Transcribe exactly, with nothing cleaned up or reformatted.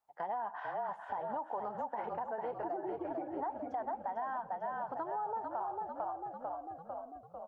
からはっさいのこの伝え方でとかなっちゃったら子供はなんか